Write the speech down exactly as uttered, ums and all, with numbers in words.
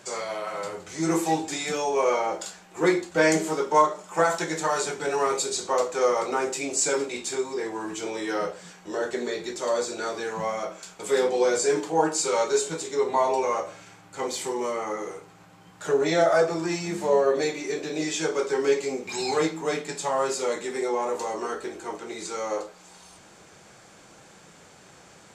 Uh, beautiful deal, uh, great bang for the buck. Crafter guitars have been around since about uh, nineteen seventy-two. They were originally uh, American-made guitars, and now they're uh, available as imports. Uh, this particular model uh, comes from uh, Korea, I believe, or maybe Indonesia, but they're making great, great guitars, uh, giving a lot of uh, American companies uh,